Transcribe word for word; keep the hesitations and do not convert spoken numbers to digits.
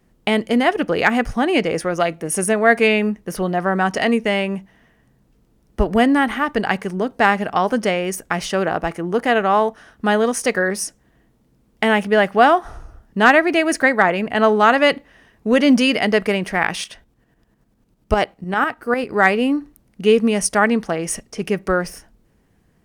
And inevitably, I had plenty of days where I was like, this isn't working. This will never amount to anything. But when that happened, I could look back at all the days I showed up. I could look at it all, my little stickers, and I could be like, well, not every day was great writing, and a lot of it would indeed end up getting trashed. But not great writing gave me a starting place to give birth